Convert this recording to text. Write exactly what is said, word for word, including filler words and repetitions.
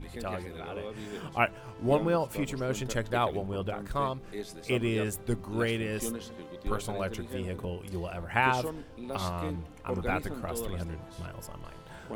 talking about it. All right, One Wheel Future Motion. Check it out, one wheel dot com. It is the greatest personal electric vehicle you will ever have. Um, I'm about to cross three hundred miles on mine.